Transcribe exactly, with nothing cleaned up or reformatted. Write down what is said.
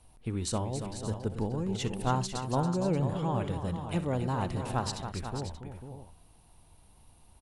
He resolved that the boy should fast longer and harder than ever a lad had fasted before.